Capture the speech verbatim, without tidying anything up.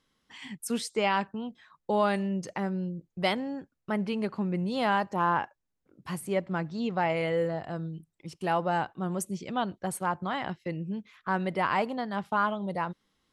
zu stärken. Und ähm, wenn man Dinge kombiniert, da passiert Magie, weil ähm, ich glaube, man muss nicht immer das Rad neu erfinden, aber mit der eigenen Erfahrung, mit der